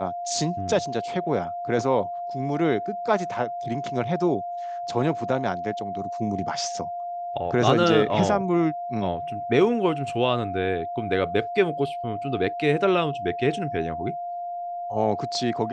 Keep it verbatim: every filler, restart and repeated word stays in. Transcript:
진짜 음. 진짜 최고야. 그래서 국물을 끝까지 다 드링킹을 해도 전혀 부담이 안 될 정도로 국물이 맛있어. 어, 그래서 이제 나는 어, 해산물 음, 어, 좀 매운 걸 좀 좋아하는데 그럼 내가 맵게 먹고 싶으면 좀 더 맵게 해달라면 좀 맵게 해주는 편이야 거기? 어, 그치. 거기